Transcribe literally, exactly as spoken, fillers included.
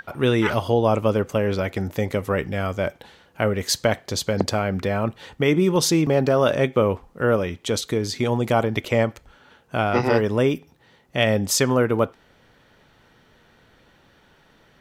Not really a whole lot of other players I can think of right now that I would expect to spend time down. Maybe we'll see Mandela Egbo early, just because he only got into camp uh, mm-hmm. very late, and similar to what